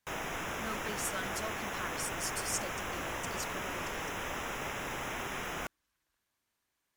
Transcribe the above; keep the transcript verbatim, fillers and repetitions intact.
No baselines or comparisons to state of the art is provided.